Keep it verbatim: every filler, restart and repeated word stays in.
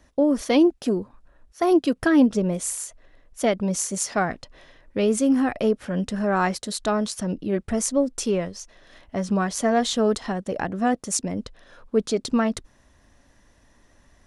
"Oh, thank you, thank you kindly, miss," said Missus Hurt, raising her apron to her eyes to staunch some irrepressible tears, as Marcella showed her the advertisement which it might